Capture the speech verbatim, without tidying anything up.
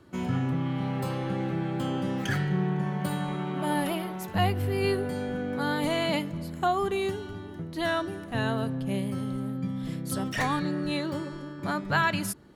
My hands beg for you, my hands hold you. Tell me how I can stop wanting you. My body's